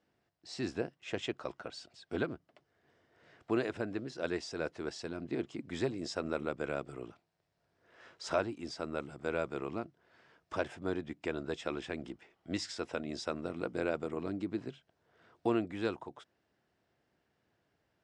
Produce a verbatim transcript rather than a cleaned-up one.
siz de şaşı kalkarsınız. Öyle mi? Bunu Efendimiz Aleyhisselatü Vesselam diyor ki, güzel insanlarla beraber olan, salih insanlarla beraber olan, parfümeri dükkanında çalışan gibi, misk satan insanlarla beraber olan gibidir. Onun güzel kokusu